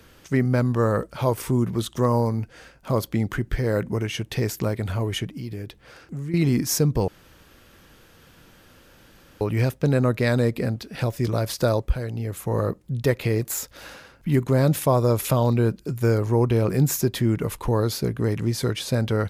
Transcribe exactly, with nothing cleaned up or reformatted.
remember how food was grown, how it's being prepared, what it should taste like, and how we should eat it. Really simple. You have been an organic and healthy lifestyle pioneer for decades. Your grandfather founded the Rodale Institute, of course, a great research center